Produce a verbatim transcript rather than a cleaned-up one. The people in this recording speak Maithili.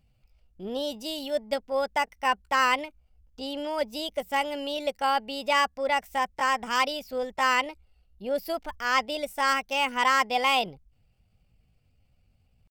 निजी युद्धपोतक कप्तान टिमोजीक संग मिल क' बीजापुरक सत्ताधारी सुल्तान यूसुफ आदिल शाहकेँ हरा देलनि।